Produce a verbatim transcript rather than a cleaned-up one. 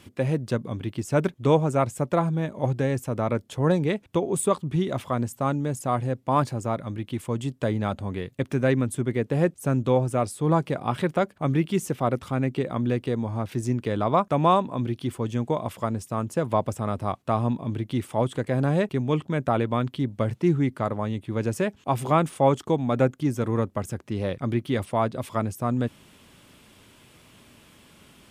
तहत जब अमरीकी सदर दो हज़ार सत्रह में ओहदे सदारत छोड़ेंगे तो उस वक्त भी अफगानिस्तान में साढ़े पाँच हजार अमरीकी फौजी तैनात होंगे। इब्तदाई मंसूबे के तहत सन दो हज़ार सोलह के आखिर तक अमरीकी सिफारत खाने के अमले के मुहाफिजिन के अलावा तमाम अमरीकी फौजियों को अफगानिस्तान से वापस आना था। ताहम अमरीकी फौज का कहना है कि मुल्क में तालिबान की बढ़ती हुई कार्रवाइयों की वजह से अफगान फौज को मदद की जरूरत पड़ सकती है। अमरीकी अफवाज अफगानिस्तान में